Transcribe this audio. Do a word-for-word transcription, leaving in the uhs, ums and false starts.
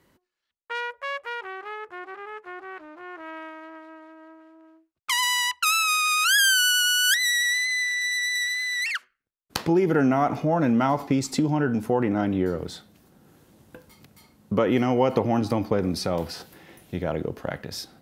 Believe it or not, horn and mouthpiece, two hundred forty-nine euros. But you know what? The horns don't play themselves. You gotta go practice.